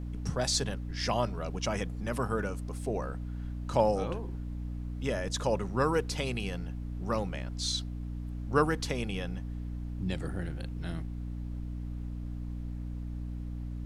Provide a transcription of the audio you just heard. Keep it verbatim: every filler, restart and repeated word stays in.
precedent genre, which I had never heard of before, called, oh. yeah, it's called Ruritanian romance. Ruritanian. Never heard of it, no.